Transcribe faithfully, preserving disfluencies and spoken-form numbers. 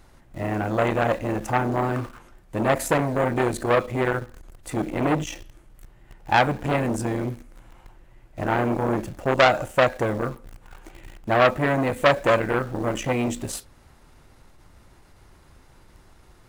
and I lay that in a timeline. The next thing we're going to do is go up here to Image, Avid Pan and Zoom, and I'm going to pull that effect over. Now up here in the effect editor, we're going to change this